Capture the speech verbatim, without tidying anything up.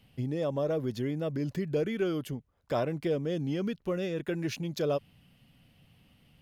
મહિને અમારા વીજળીના બિલથી ડરી રહ્યો છું, કારણ કે અમે નિયમિતપણે એર કન્ડીશનીંગ ચલાવ